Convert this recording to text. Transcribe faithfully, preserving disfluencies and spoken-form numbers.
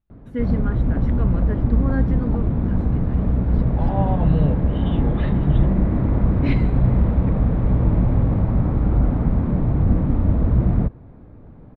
失礼しました。しかも私、友達の分も助けたりとかしました。ああ、もういいよ。